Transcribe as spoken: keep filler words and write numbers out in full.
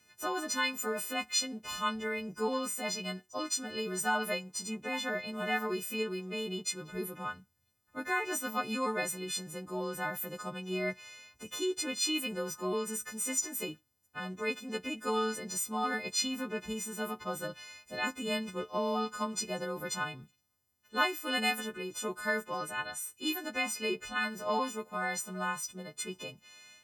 So was a time for reflection, pondering, goal setting, and ultimately resolving to do better in whatever we feel we may need to improve upon. Regardless of what your resolutions and goals are for the coming year, the key to achieving those goals is consistency and breaking the big goals into smaller, achievable pieces of a puzzle that at the end will all come together over time. Life will inevitably throw curveballs at us. Even the best laid plans always require some last minute tweaking.